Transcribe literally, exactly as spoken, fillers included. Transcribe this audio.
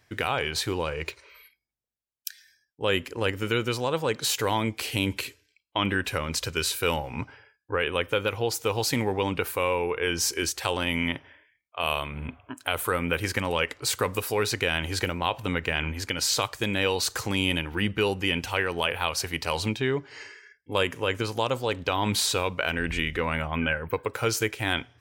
guys who like like like there, there's a lot of like strong kink undertones to this film, right? Like that that whole the whole scene where Willem Dafoe is is telling um Ephraim that he's gonna like scrub the floors again, he's gonna mop them again, he's gonna suck the nails clean and rebuild the entire lighthouse if he tells him to. Like like there's a lot of like dom sub energy going on there, but because they can't